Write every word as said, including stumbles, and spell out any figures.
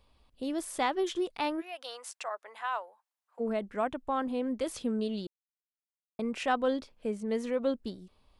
He was savagely angry against Torpenhow, who had brought upon him this humiliation, and troubled his miserable peace.